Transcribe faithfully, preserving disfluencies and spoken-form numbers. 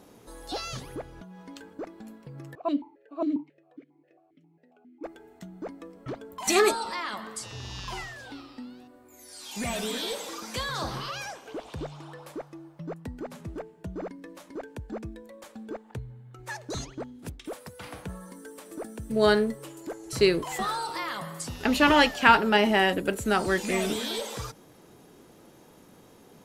Damn it! Out. Ready? Go! One, two. Fall out. I'm trying to like count in my head, but it's not working. Ready?